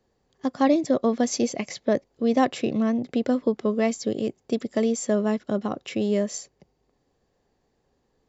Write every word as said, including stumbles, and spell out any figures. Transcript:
according to overseas experts without treatment people who progress to it typically survive about three years